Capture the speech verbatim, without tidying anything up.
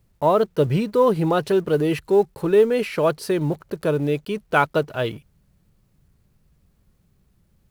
और तभी तो हिमाचल प्रदेश को खुले में शौच से मुक्त करने की ताकत आई।